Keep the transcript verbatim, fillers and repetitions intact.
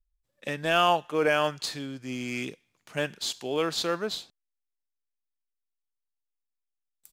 And now go down to the print spooler service.